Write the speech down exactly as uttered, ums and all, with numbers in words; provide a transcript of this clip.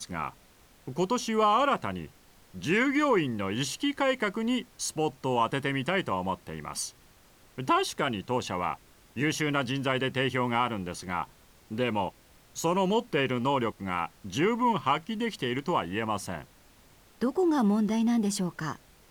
ですが、今年は新たに従業員の意識改革にスポットを当ててみたいと思っています。確かに当社は優秀な人材で定評があるんですが、でもその持っている能力が十分発揮できているとは言えません。どこが問題なんでしょうか。